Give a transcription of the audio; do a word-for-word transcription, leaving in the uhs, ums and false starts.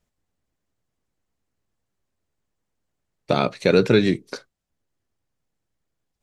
Tá, porque era outra dica.